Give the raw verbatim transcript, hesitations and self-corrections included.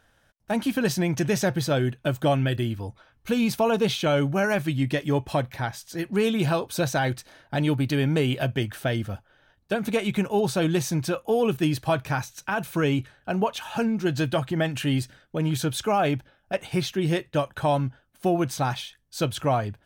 Thank you for listening to this episode of Gone Medieval. Please follow this show wherever you get your podcasts. It really helps us out and you'll be doing me a big favour. Don't forget you can also listen to all of these podcasts ad-free and watch hundreds of documentaries when you subscribe at historyhit.com forward slash subscribe.